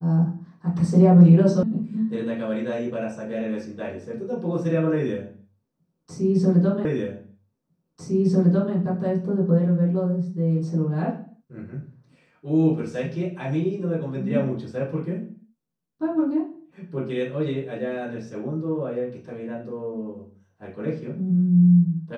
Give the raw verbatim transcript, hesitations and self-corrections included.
uh, hasta sería peligroso. Tener una camarita ahí para sacar el vecindario, ¿cierto? Tampoco sería mala idea. Sí, sobre todo me, idea. Sí, sobre todo me encanta esto de poder verlo desde el celular. Uh, uh pero ¿sabes qué? A mí no me convendría mucho, ¿sabes por qué? ¿Sabes por qué? Porque, oye, allá en el segundo, allá el que está mirando al colegio, mm.